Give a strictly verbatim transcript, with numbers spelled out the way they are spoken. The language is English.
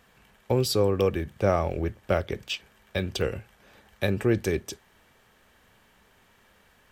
Also loaded down with baggage. Enter. Encrypted.